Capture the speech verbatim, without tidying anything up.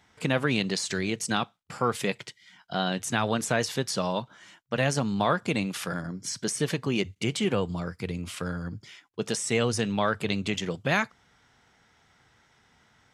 in every industry. It's not perfect. Uh, it's not one size fits all. But as a marketing firm, specifically a digital marketing firm with a sales and marketing digital background,